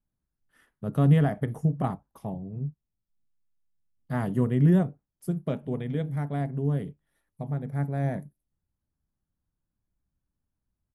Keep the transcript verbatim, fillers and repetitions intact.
แล้วก็เนี่ยแหละเป็นคู่ปรับของอ่าอยู่ในเรื่องซึ่งเปิดตัวในเรื่องภาคแรกด้วยเพราะมาในภาคแรก